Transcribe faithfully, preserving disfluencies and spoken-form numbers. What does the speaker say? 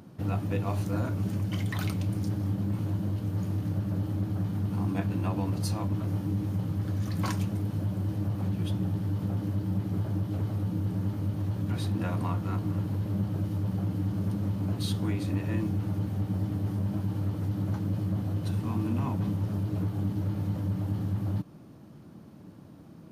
that bit off there. I'll make the knob on the top. Just pressing down like that and squeezing it in to form the knob.